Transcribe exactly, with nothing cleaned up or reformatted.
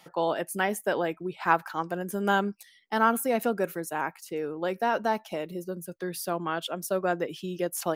It's nice that like we have confidence in them. And honestly, I feel good for Zach too. Like that that kid has been through so much. I'm so glad that he gets to like